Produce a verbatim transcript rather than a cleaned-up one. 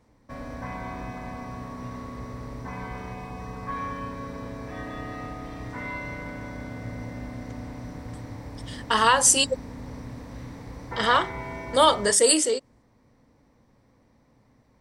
Ajá, sí, ajá. No, de seguir, seguir.